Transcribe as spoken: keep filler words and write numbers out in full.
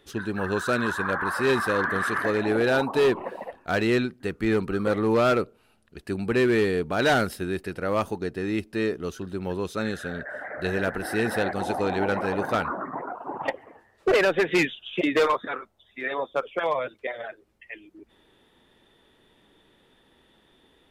Los últimos dos años en la presidencia del Consejo Deliberante, Ariel, te pido en primer lugar este un breve balance de este trabajo que te diste los últimos dos años en, desde la presidencia del Consejo Deliberante de Luján. Sí, no sé si, si debo ser si debo ser yo el que haga el, el